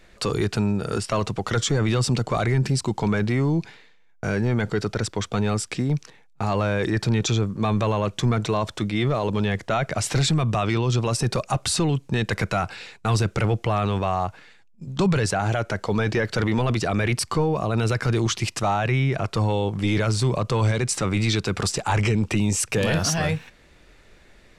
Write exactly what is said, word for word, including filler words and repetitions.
To je ten, stále to pokračuje. Ja videl som takú argentínsku komédiu, neviem, ako je to teraz po španielsky, ale je to niečo, že mám veľa too much love to give, alebo nejak tak. A strašne ma bavilo, že vlastne to absolútne taká tá naozaj prvoplánová, dobre zahratá komédia, ktorá by mohla byť americkou, ale na základe už tých tvári a toho výrazu a toho herectva vidí, že to je proste argentínske. No, jasné.